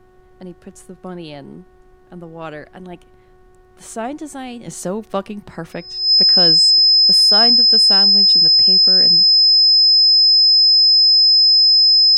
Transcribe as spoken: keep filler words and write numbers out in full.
and he puts the bunny in and the water, and like the sound design is so fucking perfect because the sound of the sandwich and the paper and